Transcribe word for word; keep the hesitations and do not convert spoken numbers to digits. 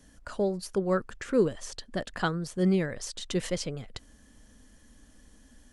holds the work truest that comes the nearest to fitting it.